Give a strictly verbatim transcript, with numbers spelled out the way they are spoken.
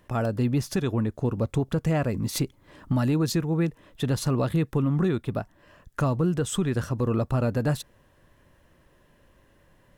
په اړه د یوې سترې غونډې کوربهتوب ته تیاری نیسي. مالی وزیر وویل چې د سلواغې په لومړیو کې به کابل د سولې د خبرو لپاره د داس